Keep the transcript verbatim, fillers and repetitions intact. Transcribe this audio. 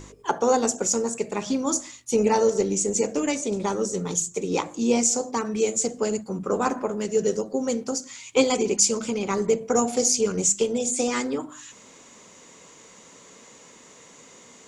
a todas las personas que trajimos sin grados de licenciatura y sin grados de maestría. Y eso también se puede comprobar por medio de documentos en la Dirección General de Profesiones, que en ese año